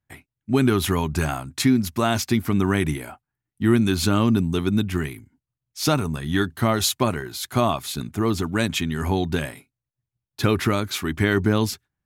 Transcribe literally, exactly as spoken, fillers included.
Windows rolled down, tunes blasting from the radio. You're in the zone and living the dream. Suddenly, your car sputters, coughs, and throws a wrench in your whole day. Tow trucks, repair bills,